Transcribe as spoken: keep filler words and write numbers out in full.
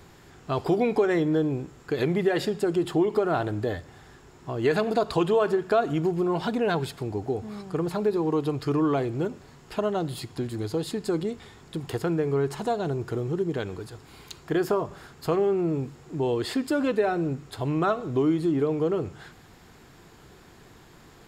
고군권에 있는 그 엔비디아 실적이 좋을 거는 아는데 어, 예상보다 더 좋아질까? 이 부분은 확인을 하고 싶은 거고 음. 그러면 상대적으로 좀 덜 올라 있는 편안한 주식들 중에서 실적이 좀 개선된 걸 찾아가는 그런 흐름이라는 거죠. 그래서 저는 뭐 실적에 대한 전망, 노이즈 이런 거는